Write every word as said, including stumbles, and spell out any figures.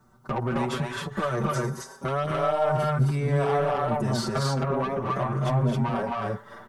Combination. Right. Uh, yeah, I, I, I, I don't know why.